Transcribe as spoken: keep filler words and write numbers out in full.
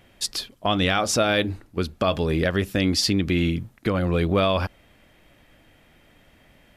on the outside was bubbly. Everything seemed to be going really well.